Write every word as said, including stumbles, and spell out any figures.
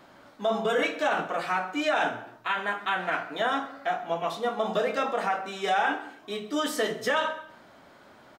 memberikan perhatian anak-anaknya, eh, maksudnya memberikan perhatian itu sejak